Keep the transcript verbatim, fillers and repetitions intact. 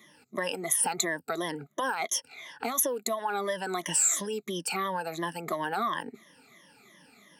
right in the center of Berlin. But I also don't want to live in like a sleepy town where there's nothing going on.